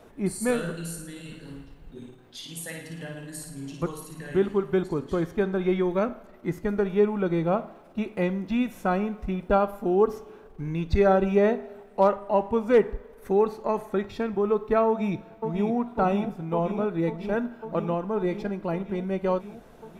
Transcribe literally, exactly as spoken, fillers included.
इसमें बिल्कुल बिल्कुल, तो इसके अंदर यही होगा, इसके अंदर ये रूल लगेगा कि M G sine theta force नीचे आ रही है और ऑपोजिट फोर्स ऑफ फ्रिक्शन बोलो क्या होगी, म्यू टाइम्स नॉर्मल रिएक्शन, और नॉर्मल रिएक्शन इंक्लाइन प्लेन में क्या होती है,